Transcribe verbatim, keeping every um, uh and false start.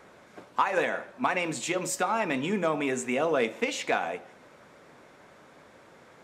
Hi there, my name's Jim Stime and you know me as the L A Fish Guy.